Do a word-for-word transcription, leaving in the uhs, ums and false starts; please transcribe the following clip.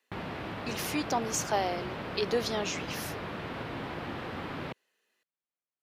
Il fuit en Israël et devient juif.